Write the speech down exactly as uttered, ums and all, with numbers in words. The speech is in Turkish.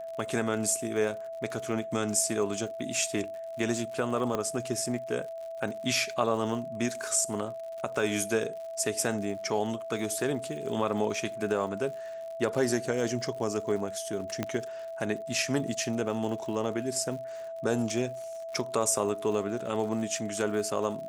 makine mühendisliği veya mekatronik mühendisliğiyle olacak bir iş değil. Gelecek planlarım arasında kesinlikle hani iş alanımın bir kısmına, hatta yüzde seksen diyeyim, çoğunlukla göstereyim ki umarım o şekilde devam eder. Yapay zekaya acım çok fazla koymak istiyorum. Çünkü hani işimin içinde ben bunu kullanabilirsem bence çok daha sağlıklı olabilir. Ama bunun için güzel ve sağlam